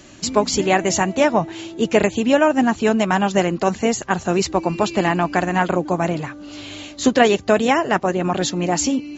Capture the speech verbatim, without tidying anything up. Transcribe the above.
obispo auxiliar de Santiago y que recibió la ordenación de manos del entonces arzobispo compostelano cardenal Rouco Varela. Su trayectoria la podríamos resumir así.